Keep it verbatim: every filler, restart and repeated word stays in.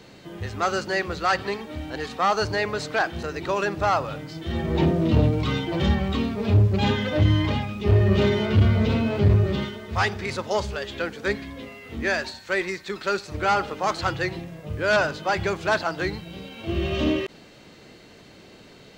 His mother's name was Lightning, and his father's name was Scrap, so they called him Fireworks. Fine piece of horseflesh, don't you think? Yes, afraid he's too close to the ground for fox hunting. Yes, might go flat hunting.